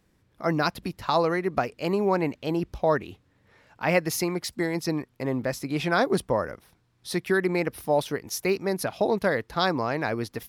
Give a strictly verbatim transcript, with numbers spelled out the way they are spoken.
are not to be tolerated by anyone in any party. I had the same experience in an investigation I was part of. Security made up false written statements, a whole entire timeline. I was def-